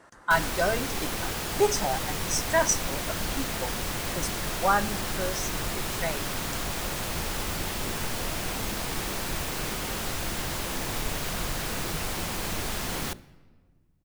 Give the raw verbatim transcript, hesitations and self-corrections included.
I'm going to become bitter and distrustful of people because one person betrayed me.